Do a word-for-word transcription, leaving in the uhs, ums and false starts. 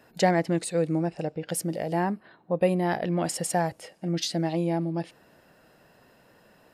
جامعة الملك سعود ممثلة بقسم الإعلام، وبين المؤسسات المجتمعية ممثلة